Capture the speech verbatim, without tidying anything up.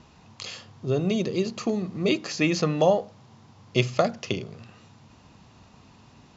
The need is to make this more effective.